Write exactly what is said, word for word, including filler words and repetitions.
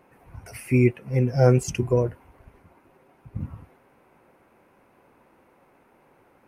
The feat in alms to God.